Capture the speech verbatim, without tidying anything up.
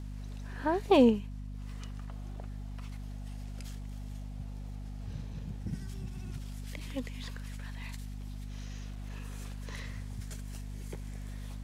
Hi. There, there's